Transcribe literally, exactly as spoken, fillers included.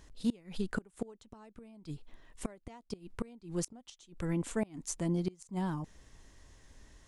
Here he could afford to buy brandy, for at that date brandy was much cheaper in France than it is now.